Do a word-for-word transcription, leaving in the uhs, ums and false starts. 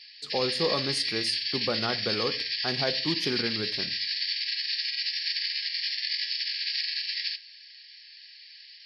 was also a mistress to Bernard Belot and had two children with him.